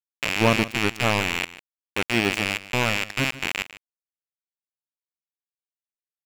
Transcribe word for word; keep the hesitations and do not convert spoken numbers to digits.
and wanted to retaliate, but he was in a foreign country.